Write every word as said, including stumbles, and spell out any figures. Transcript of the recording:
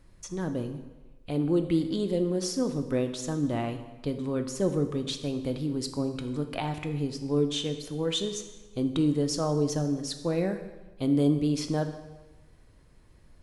snubbing, and would be even with Silverbridge some day, did Lord Silverbridge think that he was going to look after his lordship's horses and do this always on the square, and then be snubbed